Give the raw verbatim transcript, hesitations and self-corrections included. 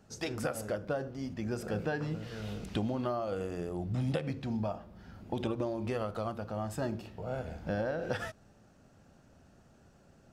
Texas Katadi, Texas Katadi, tout le monde au Bunda Bitumba, au Toloban en guerre à quarante à quarante-cinq. Ouais.